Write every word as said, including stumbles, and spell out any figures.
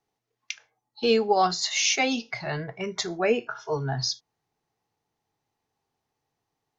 He was shaken into wakefulness.